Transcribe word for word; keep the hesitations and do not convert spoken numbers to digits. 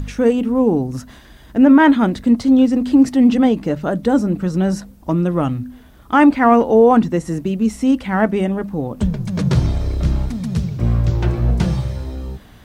trade rules. And the manhunt continues in Kingston, Jamaica for a dozen prisoners on the run. I'm Carol Orr and this is B B C Caribbean Report.